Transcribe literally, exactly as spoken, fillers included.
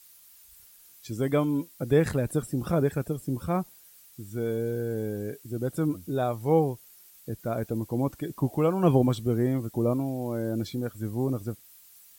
שזה גם הדרך לייצר שמחה, הדרך לייצר שמחה, זה, זה בעצם לעבור את, ה, את המקומות, כולנו נעבור משברים, וכולנו אנשים יחזבו, נחזב